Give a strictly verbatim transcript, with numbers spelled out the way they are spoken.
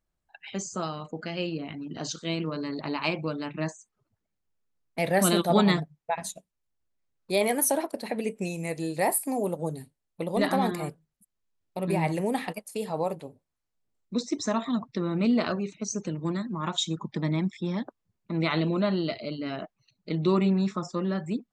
حصة فكاهية، يعني الأشغال ولا الألعاب ولا الرسم ولا الرسم طبعا، الغنى؟ بعشق. يعني انا الصراحه كنت بحب الاثنين، الرسم والغنى. لا والغنى طبعا أنا. كانت كانوا مم. بيعلمونا حاجات فيها برضو. بصي بصراحة أنا كنت بمل قوي في حصة الغنى، معرفش ليه كنت بنام فيها. كانوا بيعلمونا ال ال الدوري مي فاصولا دي.